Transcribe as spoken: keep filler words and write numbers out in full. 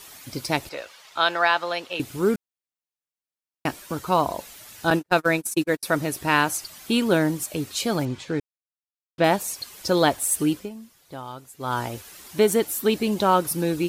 detective, unraveling a brutal can't recall. Uncovering secrets from his past, he learns a chilling truth. Best to let sleeping dogs lie. Visit sleeping dogs movie